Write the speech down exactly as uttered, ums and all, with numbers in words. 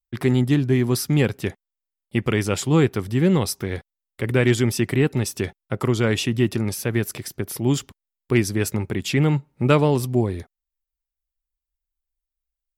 несколько недель до его смерти. И произошло это в девяностые, когда режим секретности, окружающий деятельность советских спецслужб, по известным причинам давал сбои.